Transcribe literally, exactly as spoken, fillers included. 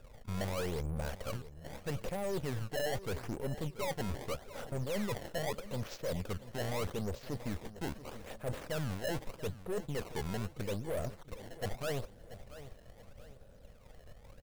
Marion matter, and carried his daughter into Devonshire, and when the thought and scent of flowers in the city's streets had some ropes of goodness in them for the rest of her